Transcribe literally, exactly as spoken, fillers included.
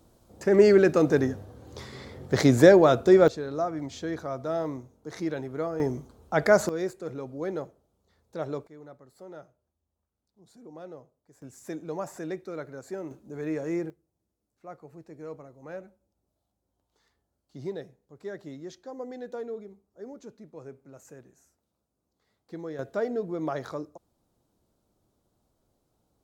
Temible tontería. ¿Acaso esto es lo bueno tras lo que una persona, un ser humano, que es el, lo más selecto de la creación, debería ir? Flaco, ¿fuiste creado para comer? ¿Por qué aquí? Hay muchos tipos de placeres.